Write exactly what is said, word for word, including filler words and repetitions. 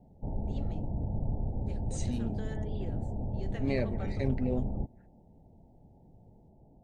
Dime. Te escucho, sí. Sobre todo de oídos. Y yo también Mira, por comparto ejemplo,